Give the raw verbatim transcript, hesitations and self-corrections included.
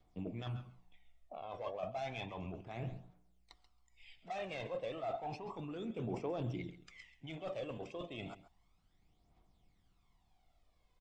một năm, à, hoặc là ba nghìn đồng một tháng. Ba nghìn có thể là con số không lớn cho một số anh chị, nhưng có thể là một số tiền